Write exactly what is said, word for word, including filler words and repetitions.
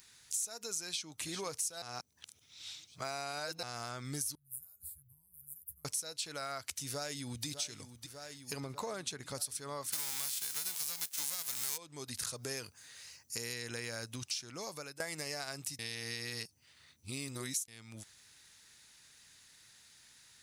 הצד הזה שהוא כאילו הצד המזולזל שבו, וזה כאילו הצד של הכתיבה היהודית שלו. הרמן כהן שלקראת סוף ימיו אפילו ממש, לא יודע אם חזר בתשובה, אבל מאוד מאוד התחבר אה, ליהדות שלו, אבל עדיין היה אנטי... אה, היא נויסט מובן.